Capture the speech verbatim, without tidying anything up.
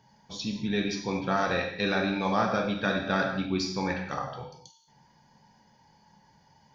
Possibile riscontrare è la rinnovata vitalità di questo mercato.